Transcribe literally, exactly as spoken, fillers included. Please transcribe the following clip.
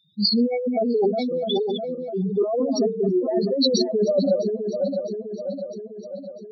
Inclou les activitats de gestió del recurs.